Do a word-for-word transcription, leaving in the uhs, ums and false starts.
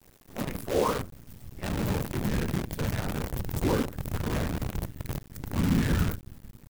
twenty-four. And we'll do that to have it work correctly.